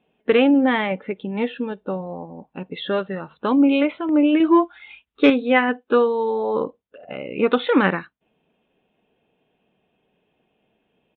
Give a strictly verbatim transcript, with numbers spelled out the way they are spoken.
πριν ξεκινήσουμε το επεισόδιο αυτό, μιλήσαμε λίγο και για το, για το σήμερα.